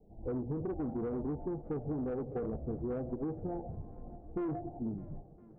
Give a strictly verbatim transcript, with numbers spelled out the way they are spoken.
El Centro Cultural Ruso fue fundado por la Sociedad Rusa Pushkin.